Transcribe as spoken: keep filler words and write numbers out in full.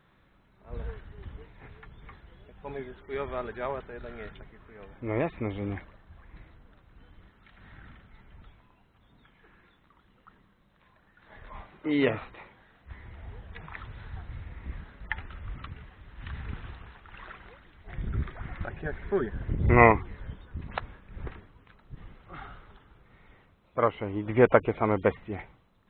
Ale jak pomysł jest chujowy, ale działa, to jednak nie jest taki chujowy. No jasne, że nie. I jest. Taki jak twój. No. Proszę, i dwie takie same bestie.